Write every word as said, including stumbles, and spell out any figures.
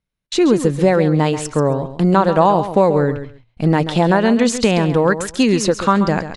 She was a very nice girl and not at all forward, and I cannot understand or excuse her conduct.